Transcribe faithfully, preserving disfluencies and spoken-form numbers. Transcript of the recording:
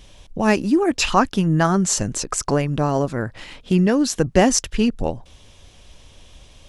"Why, you are talking nonsense," exclaimed Oliver. "He knows the best people."